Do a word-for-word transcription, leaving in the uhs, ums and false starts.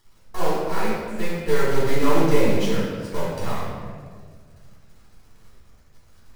Oh, I think there will be no danger, spoke Tom.